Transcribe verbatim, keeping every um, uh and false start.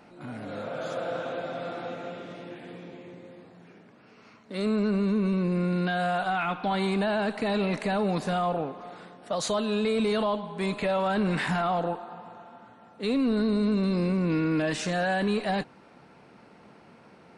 إنا أعطيناك الكوثر فصل لربك وانحر إن شانئك